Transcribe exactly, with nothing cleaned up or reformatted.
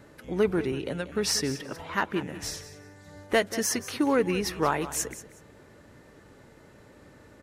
liberty in the pursuit of happiness, that to secure these rights